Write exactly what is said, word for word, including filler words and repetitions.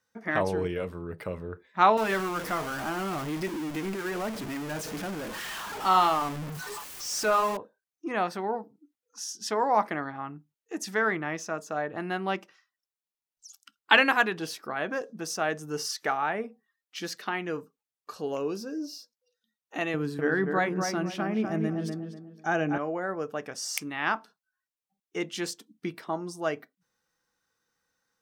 Parents How will are, he ever recover? How will he ever recover? I don't know. He didn't. He didn't get reelected. Maybe that's because of it. Um. So you know. So we're so we're walking around. It's very nice outside, and then like, I don't know how to describe it. Besides the sky, just kind of closes, and it was very, it was very bright, bright and sunshiny, and then, and just, then just out of nowhere with like a snap, it just becomes like